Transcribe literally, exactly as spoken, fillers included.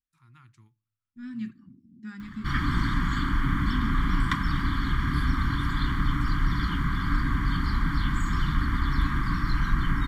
塔纳州。嗯，你对，你可以。